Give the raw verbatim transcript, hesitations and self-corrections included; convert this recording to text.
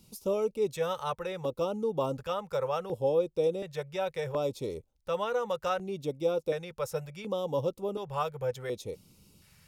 સ્થળ કે જ્યાં આપણે મકાનનું બાંધકામ કરવાનું હોય તેને જગ્યા કહેવાય છે. તમારા મકાનની જગ્યા તેની પસંદગીમાં મહત્ત્વનો ભાગ ભજવે છે.